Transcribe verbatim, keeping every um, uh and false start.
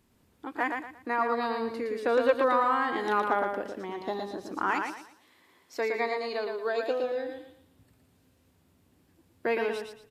Okay, now we're going to sew the zipper on, and then I'll probably put some antennas and some ice. So you're going to need a regular, regular